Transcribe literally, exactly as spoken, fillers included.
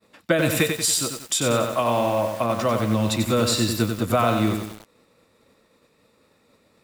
benefits that uh, are, are driving loyalty versus the, the value of